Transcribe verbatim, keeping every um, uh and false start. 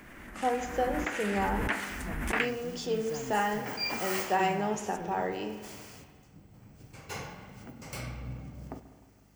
Constance Singam, Lim Kim San, and Zainal Sapari.